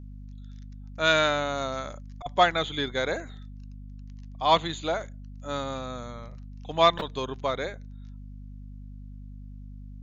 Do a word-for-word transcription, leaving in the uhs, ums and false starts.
அப்பா என்ன சொல்லியிருக்காரு, ஆஃபீஸில் குமார்னு ஒருத்தர் இருப்பார்,